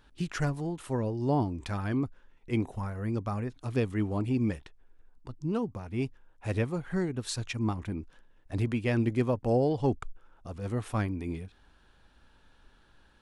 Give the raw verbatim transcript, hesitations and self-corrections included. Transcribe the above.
He traveled for a long time, inquiring about it of everyone he met, but nobody had ever heard of such a mountain, and he began to give up all hope of ever finding it.